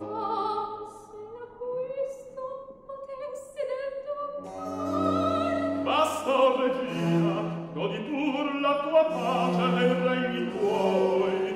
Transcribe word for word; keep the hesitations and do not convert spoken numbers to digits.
Basta, regina, godi pur la tua pace nel regni tuoi.